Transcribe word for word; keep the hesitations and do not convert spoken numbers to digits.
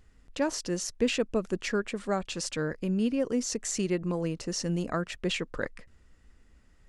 Justus, Bishop of the Church of Rochester, immediately succeeded Mellitus in the archbishopric.